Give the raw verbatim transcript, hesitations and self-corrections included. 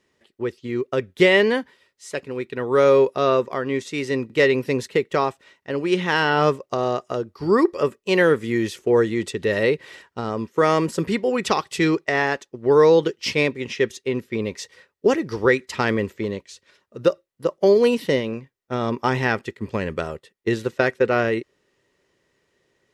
with you again. Second week in a row of our new season, getting things kicked off. And we have a, a group of interviews for you today um, from some people we talked to at World Championships in Phoenix. What a great time in Phoenix. The, the only thing um, I have to complain about is the fact that I